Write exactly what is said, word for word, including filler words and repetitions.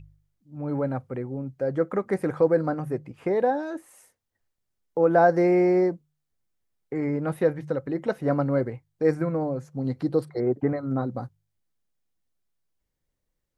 Muy buena pregunta. Yo creo que es el joven manos de tijeras o la de, eh, no sé si has visto la película, se llama Nueve. Es de unos muñequitos que tienen un alma.